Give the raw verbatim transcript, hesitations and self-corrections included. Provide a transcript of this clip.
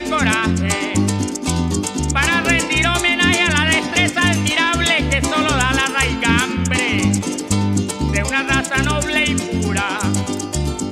coraje para rendir homenaje a la destreza admirable que solo da la raigambre de una raza noble y pura.